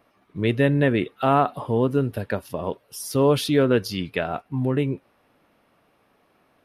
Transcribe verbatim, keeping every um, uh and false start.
މިދެންނެވި އާ ހޯދުންތަކަށް ފަހު ސޯޝިއޮލޮޖީގައި މުޅިން